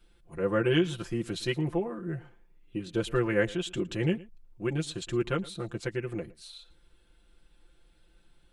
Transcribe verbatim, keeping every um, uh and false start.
Whatever it is the thief is seeking for, he is desperately anxious to obtain it. Witness his two attempts on consecutive nights.